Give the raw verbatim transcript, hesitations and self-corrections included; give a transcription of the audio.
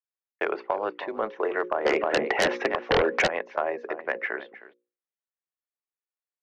It was followed two months later by a Fantastic Four Giant Size Adventures.